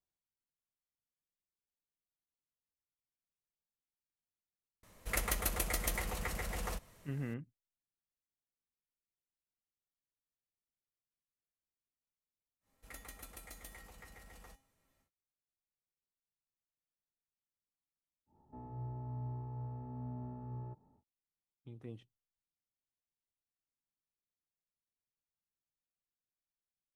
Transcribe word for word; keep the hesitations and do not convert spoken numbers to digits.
Uhum. Entendi.